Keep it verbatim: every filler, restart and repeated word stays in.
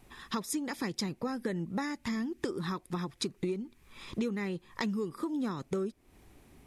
Học sinh đã phải trải qua gần ba tháng tự học và học trực tuyến. Điều này ảnh hưởng không nhỏ tới